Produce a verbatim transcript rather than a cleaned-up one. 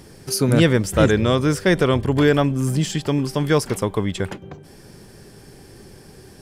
W sumie. Nie wiem, stary, no to jest hejter, on próbuje nam zniszczyć tą, tą wioskę całkowicie.